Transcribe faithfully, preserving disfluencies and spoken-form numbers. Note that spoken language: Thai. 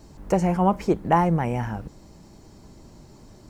จะใช้คำว่าผิดได้ไหมอะครับ